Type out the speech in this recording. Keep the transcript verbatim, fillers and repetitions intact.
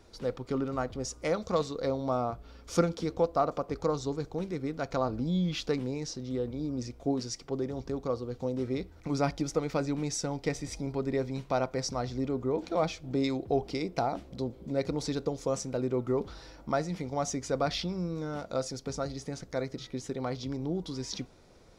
né? Porque o Little Nightmares é, um cross, é uma franquia cotada para ter crossover com o I D V, daquela lista imensa de animes e coisas que poderiam ter o crossover com o I D V. Os arquivos também faziam menção que essa skin poderia vir para a personagem Little Girl, que eu acho meio ok, tá? Do, não é que eu não seja tão fã assim da Little Girl, mas enfim, como a Six é baixinha, assim, os personagens eles têm essa característica de serem mais diminutos, esse tipo